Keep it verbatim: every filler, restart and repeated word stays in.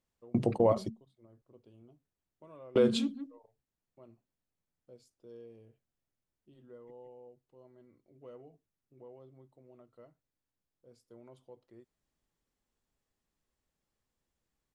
un poco básico si no hay proteína. Bueno, la leche, Ujú. pero bueno, este, y luego pues, también un huevo, un huevo es muy común acá, este, unos hot cakes,